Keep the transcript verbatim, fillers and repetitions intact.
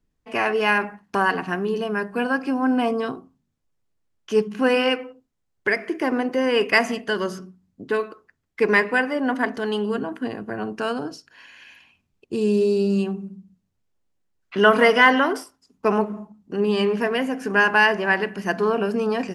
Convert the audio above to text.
que había toda la familia. Y me acuerdo que hubo un año que fue prácticamente de casi todos. Yo que me acuerde, no faltó ninguno, fue- fueron todos. Y los regalos, como mi, mi familia se acostumbraba a llevarle pues a todos los niños,